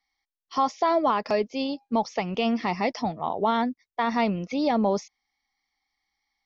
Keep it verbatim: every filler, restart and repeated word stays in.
學生話佢知木城徑係喺銅鑼灣，但係唔知有冇